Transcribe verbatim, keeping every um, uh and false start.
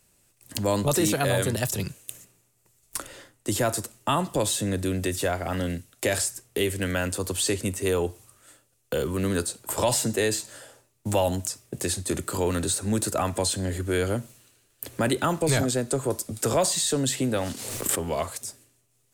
Want Wat die, is er aan de hand in de Efteling? Die gaat wat aanpassingen doen dit jaar aan een kerstevenement, wat op zich niet heel, uh, we noemen dat, verrassend is. Want het is natuurlijk corona, dus er moeten wat aanpassingen gebeuren. Maar die aanpassingen ja. zijn toch wat drastischer misschien dan verwacht.